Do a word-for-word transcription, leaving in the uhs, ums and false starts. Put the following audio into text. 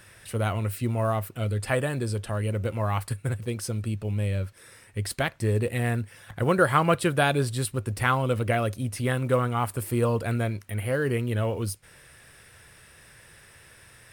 for that one a few more off. Uh, their tight end is a target a bit more often than I think some people may have expected. And I wonder how much of that is just with the talent of a guy like Etienne going off the field and then inheriting, you know, it was